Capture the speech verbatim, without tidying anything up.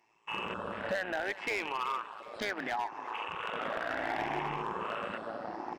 这能去吗？去不了。